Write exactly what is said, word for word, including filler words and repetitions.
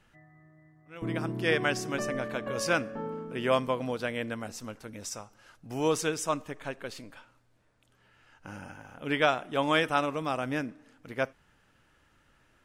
오늘 우리가 함께 말씀을 생각할 것은 우리 요한복음 오 장에 있는 말씀을 통해서 무엇을 선택할 것인가. 아, 우리가 영어의 단어로 말하면 우리가